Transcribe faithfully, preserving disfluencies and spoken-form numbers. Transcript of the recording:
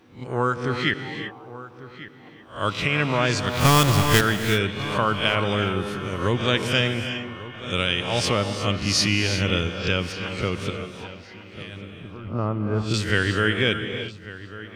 or they're here. Arcanum Rise of Akan is a very good card battler uh, roguelike thing that I also have on P C. I had a dev code for that. Um, this is very, very good.